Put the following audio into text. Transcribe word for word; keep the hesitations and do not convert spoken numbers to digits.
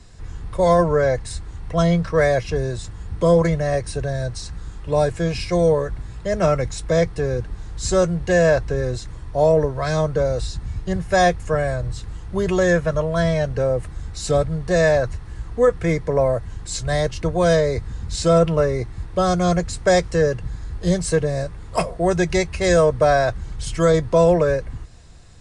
car wrecks, plane crashes, boating accidents. Life is short and unexpected. Sudden death is all around us. In fact, friends, we live in a land of sudden death, where people are snatched away suddenly by an unexpected incident, or they get killed by a stray bullet